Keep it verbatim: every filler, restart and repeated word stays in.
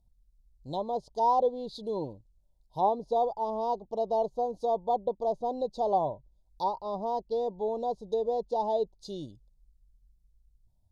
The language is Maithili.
नमस्कार विष्णु, हम सब अहाँक प्रदर्शन सँ बड्ड प्रसन्न छलहुँ आ अहाँकेँ बोनस देबय चाहैत छी।